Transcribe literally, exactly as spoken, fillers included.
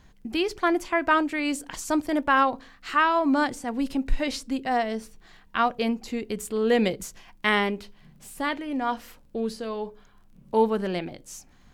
These planetary boundaries are something about how much that we can push the Earth out into its limits, and sadly enough, also over the limits.